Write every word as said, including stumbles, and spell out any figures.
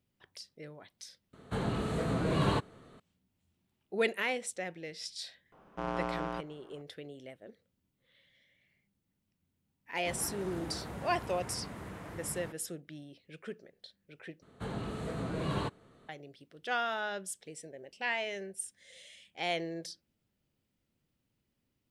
What? A what? When I established the company in twenty eleven, I assumed, or I thought the service would be recruitment, recruitment. Finding people jobs, placing them at clients. And